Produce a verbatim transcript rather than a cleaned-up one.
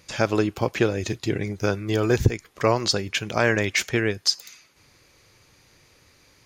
heavily populated during the Neolithic, Bronze Age and Iron Age periods.